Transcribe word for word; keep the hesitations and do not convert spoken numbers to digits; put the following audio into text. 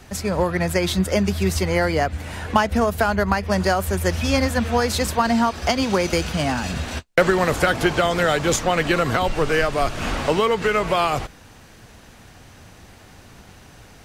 rescue organizations in the Houston area. MyPillow founder Mike Lindell says that he and his employees just want to help any way they can. Everyone affected down there, I just want to get them help where they have a, a little bit of a